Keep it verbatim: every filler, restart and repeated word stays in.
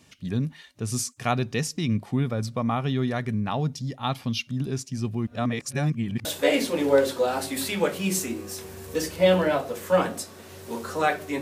spielen. Das ist gerade deswegen cool, weil Super Mario ja genau die Art von Spiel ist, die sowohl face when he wears glass, you see what he sees. This camera out the front will collect the